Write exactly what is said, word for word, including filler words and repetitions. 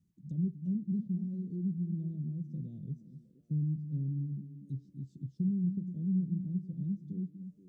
damit endlich mal irgendwie ein neuer Meister da ist. Und ähm, ich, ich, ich schummel mich jetzt auch nicht mit einem eins zu eins durch.